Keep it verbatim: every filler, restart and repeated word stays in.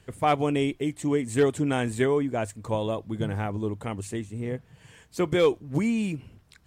five one eight, eight two eight, zero two nine zero. You guys can call up. We're going to have a little conversation here. So, Bill, we